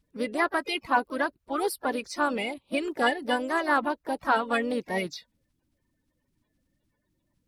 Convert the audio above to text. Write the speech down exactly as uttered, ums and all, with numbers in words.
विद्यापति ठाकुरक पुरुष परीक्षामे हिनकर गङ्गालाभक कथा वर्णित अछि।